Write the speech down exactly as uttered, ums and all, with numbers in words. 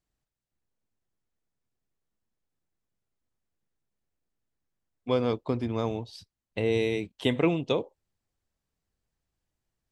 Bueno, continuamos. Eh, ¿quién preguntó?